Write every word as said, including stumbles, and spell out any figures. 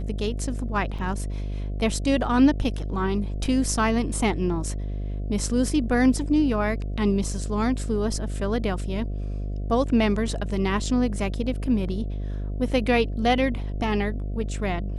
the gates of the White House, there stood on the picket line two silent sentinels, Miss Lucy Burns of New York and Missus Lawrence Lewis of Philadelphia, both members of the National Executive Committee, with a great lettered banner which read,